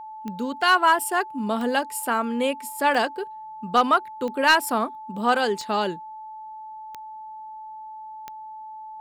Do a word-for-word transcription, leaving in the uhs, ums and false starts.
दूतावासक महलक सामनेक सड़क बमक टुकड़ासँ भरल छल।